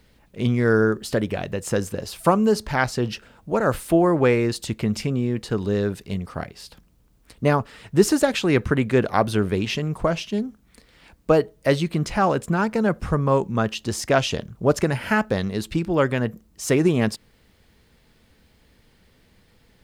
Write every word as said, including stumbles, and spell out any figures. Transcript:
in your study guide that says this: from this passage, what are four ways to continue to live in Christ? Now, this is actually a pretty good observation question, but as you can tell, it's not going to promote much discussion. What's going to happen is people are going to say the answer,